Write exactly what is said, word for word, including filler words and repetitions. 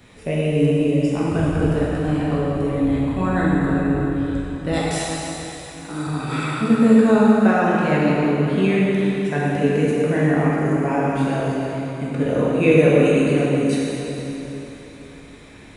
Faye, so I'm going to put that plant over there in that corner. I'm going to move that, um, what is that called? Filing cabinet over here. So I can take this printer off this bottom shelf and put it over here. That way it can reach